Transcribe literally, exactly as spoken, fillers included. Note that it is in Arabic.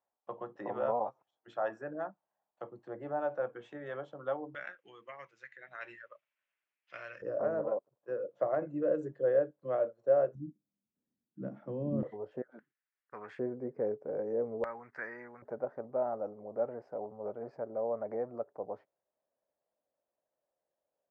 فكنت إيه بقى الله! خلاص مش عايزينها، فكنت باجيب أنا طباشير يا باشا ملوّن بقى وباقعد أذاكر أنا عليها بقى. فيعني أنا بقى الله! كنت فعندي بقى ذكريات مع البتاعة دي، لأ حوار. الطباشير الطباشير دي كانت أيام وبقى وأنت إيه، وأنت داخل بقى على المُدرِّس أو المُدرِّسة اللي هو أنا جايب لك طباشير.